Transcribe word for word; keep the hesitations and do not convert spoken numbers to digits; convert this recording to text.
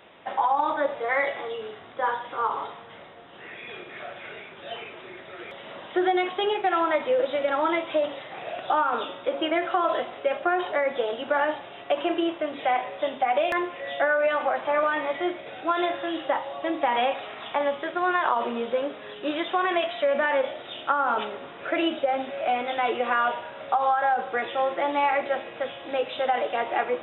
all the dirt and you dust off. So the next thing you're going to want to do is you're going to want to take, um, it's either called a stiff brush or a dandy brush. It can be synthetic or a real horsehair one. This is one is synthetic, and this is the one that I'll be using. You just want to make sure that it's um, pretty dense in and that you have a lot of bristles in there just to make sure that it gets everything.